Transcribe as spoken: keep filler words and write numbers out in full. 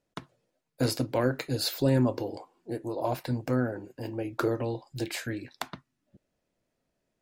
As the bark is flammable, it will often burn and may girdle the tree.